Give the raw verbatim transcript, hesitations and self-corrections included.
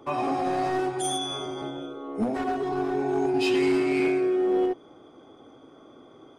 Om Shri